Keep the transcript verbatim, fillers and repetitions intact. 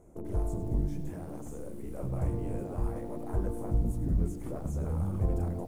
Platz und Terrasse, wieder bei mir daheim und alle fanden's übelst klasse. Am Mittag noch